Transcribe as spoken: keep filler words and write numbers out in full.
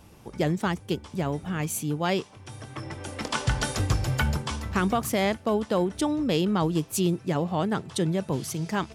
引發極右派示威。彭博社報道，中美貿易戰有可能進一步升級。